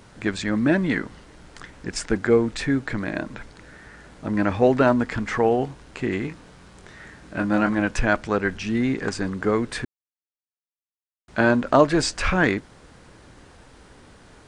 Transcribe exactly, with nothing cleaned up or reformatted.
gives you a menu. It's the go to command. I'm going to hold down the control key, and then I'm going to tap letter G as in go to, and I'll just type